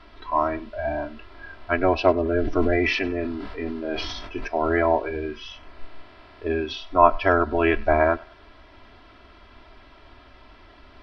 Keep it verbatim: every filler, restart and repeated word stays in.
time, and I know some of the information in in this tutorial is is not terribly advanced.